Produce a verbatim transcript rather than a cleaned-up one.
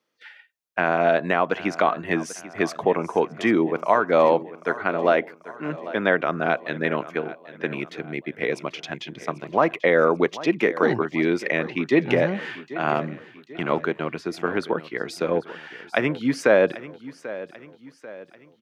Uh, now that he's gotten his his quote unquote due with Argo, they're kind of like, mm, been there, done that, and they don't feel the need to maybe pay as much attention to something like Air, which did get great reviews, and he did get, um, you know, good notices for his work here. So, I think you said, I think you said, I think you said, I think.